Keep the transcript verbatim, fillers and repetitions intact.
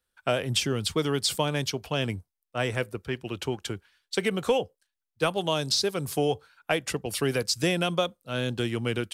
uh, insurance, whether it's financial planning, they have the people to talk to. So give them a call, double nine seven four eight three three. That's their number, and uh, you'll meet